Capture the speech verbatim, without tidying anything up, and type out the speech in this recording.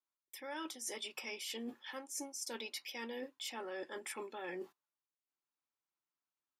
Throughout his education, Hansen studied piano, cello and trombone.